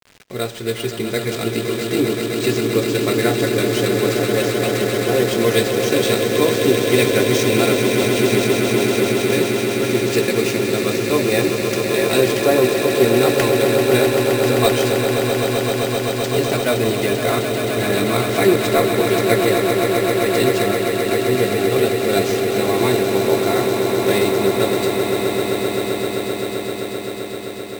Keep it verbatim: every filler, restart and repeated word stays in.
Oraz przede wszystkim zakres antykonflikcyjny, gdzie zwykłe pagrawcza, które muszę postawiać sprawę i tak dalej, czy może jest potrzebna kosztów, ile graficznie narażą na oczywiście tego się dla Was dowiem, ale rzucając okiem na tą grafikę, zobaczcie, jest naprawdę niewielka, ma fajny kształt, bo jest takie wycięcie, tak będzie wygląda teraz załamanie po bokach, tutaj naprawdę